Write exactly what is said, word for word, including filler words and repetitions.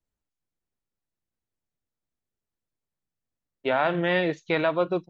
यार मैं इसके अलावा तो